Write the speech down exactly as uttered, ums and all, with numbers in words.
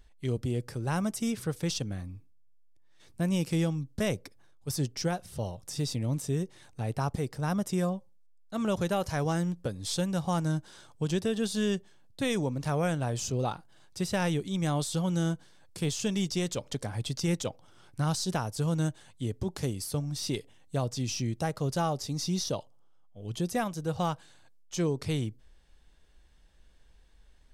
It will be a calamity for fishermen. 那你也可以用 big 或是 dreadful 这些形容词来搭配 calamity 哦。那么回到台湾本身的话呢，我觉得就是对于我们台湾人来说啦，接下来有疫苗的时候呢，可以顺利接种就赶快去接种，然后施打之后呢，也不可以松懈，要继续戴口罩、勤洗手。我觉得这样子的话，就可以